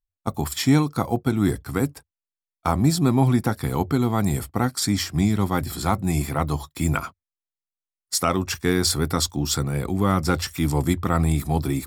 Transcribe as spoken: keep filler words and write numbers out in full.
ako včielka opeľuje kvet, a my sme mohli také opeľovanie v praxi šmírovať v zadných radoch kina. Staručké, svetaskúsené uvádzačky vo vypraných modrých